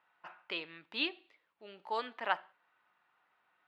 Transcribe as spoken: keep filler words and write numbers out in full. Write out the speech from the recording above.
tempi, un contrattempo